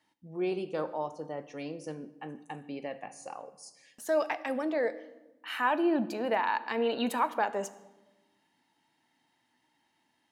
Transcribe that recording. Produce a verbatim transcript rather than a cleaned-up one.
really go after their dreams and, and, and be their best selves. So I, I wonder, how do you do that? I mean, you talked about this